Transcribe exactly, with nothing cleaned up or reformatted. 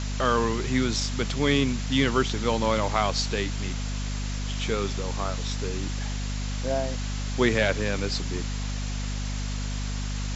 or he was between the University of Illinois and Ohio State, and he chose the Ohio State. Right. We had him. This would be